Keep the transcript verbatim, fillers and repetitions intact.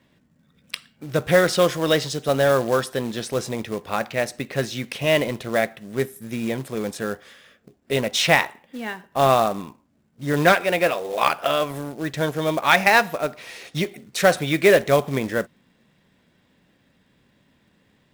the parasocial relationships on there are worse than just listening to a podcast because you can interact with the influencer in a chat. Yeah. Um, you're not going to get a lot of return from them. I have, a, you trust me, you get a dopamine drip.